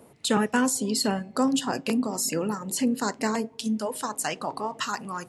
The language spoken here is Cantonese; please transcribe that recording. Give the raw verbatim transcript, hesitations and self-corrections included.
在巴士上，剛才經過小欖青發街，見到發仔哥哥拍外景